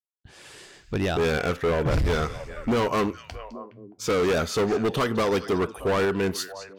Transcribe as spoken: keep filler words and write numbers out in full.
But yeah. Yeah, after all that, yeah. No, um, so yeah, so we'll talk about like the requirements